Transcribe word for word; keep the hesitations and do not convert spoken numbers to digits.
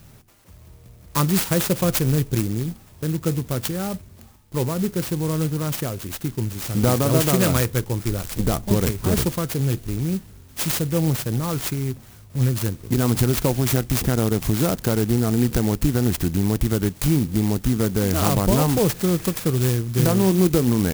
am zis, hai să facem noi primii, pentru că după aceea probabil că se vor alătura și alții. Știi cum zic? Da, da, da, da, cine da. mai e pe compilație? Da, okay, corect. Hai corect. să facem noi primii și să dăm un semnal și un exemplu. Bine, am înțeles că au fost și artiști care au refuzat, care din anumite motive, nu știu, din motive de timp, din motive de da, habar n-am. Da, au fost tot felul de, de... Dar nu, nu dăm nume.